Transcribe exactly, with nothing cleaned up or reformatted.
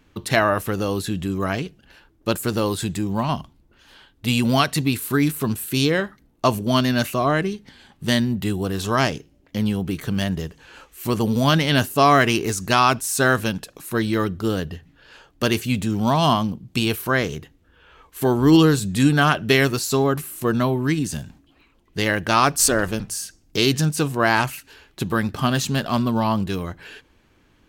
terror for those who do right, but for those who do wrong. Do you want to be free from fear of one in authority? Then do what is right, and you will be commended. For the one in authority is God's servant for your good. But if you do wrong, be afraid. For rulers do not bear the sword for no reason. They are God's servants, agents of wrath, to bring punishment on the wrongdoer.